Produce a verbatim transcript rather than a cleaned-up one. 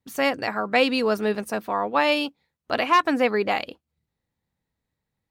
upset that her baby was moving so far away, but it happens every day.